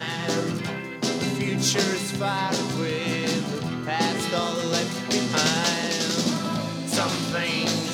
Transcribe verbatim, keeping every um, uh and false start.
The future is far away, the past all left behind. Some things